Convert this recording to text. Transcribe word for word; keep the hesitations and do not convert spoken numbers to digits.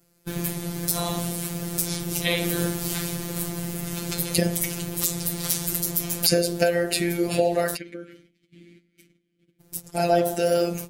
Yeah. It says better to hold our temper. I like the